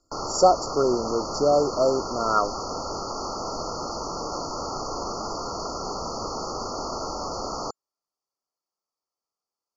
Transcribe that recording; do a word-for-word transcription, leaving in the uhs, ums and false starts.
Set green with J eight now.